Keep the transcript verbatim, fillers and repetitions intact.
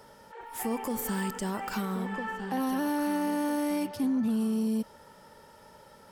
Vocalfy dot com. I can hear